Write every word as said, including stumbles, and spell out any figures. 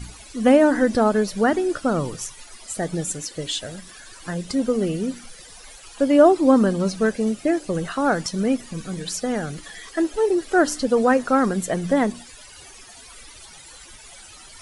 "They are her daughter's wedding clothes," said Missus Fisher, "I do believe," for the old woman was working fearfully hard to make them understand, and pointing first to the white garments and then